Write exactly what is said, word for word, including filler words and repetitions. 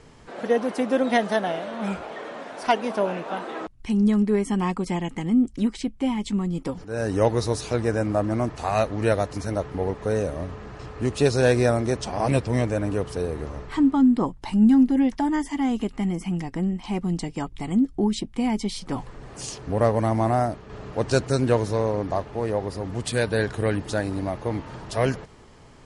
그래도 저희들은 괜찮아요. 살기 좋으니까. 백령도에서 나고 자랐다는 육십 대 아주머니도 네, 여기서 살게 된다면 다 우리와 같은 생각 먹을 거예요. 육지에서 얘기하는 게 전혀 동요되는 게 없어요. 여기서. 한 번도 백령도를 떠나 살아야겠다는 생각은 해본 적이 없다는 오십 대 아저씨도 뭐라고나 마나 어쨌든 여기서 낳고 여기서 묻혀야 될 그럴 입장이니만큼 절